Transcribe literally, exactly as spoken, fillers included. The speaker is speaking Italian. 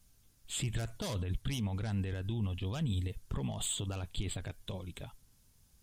Si trattò del primo grande raduno giovanile promosso dalla Chiesa cattolica.